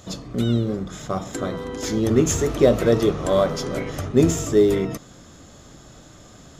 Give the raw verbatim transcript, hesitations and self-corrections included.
Hum, safadinha. Nem sei que é dread hot, né? Nem sei.